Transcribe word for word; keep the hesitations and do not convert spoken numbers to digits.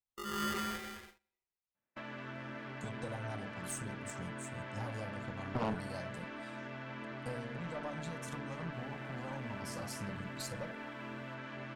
Gökdelenler yapar sürekli sürekli sürekli. Her yerde kadar hale geldi. Ee, bu yabancı yatırımların doğru kullanılmaması aslında büyük bir sebep.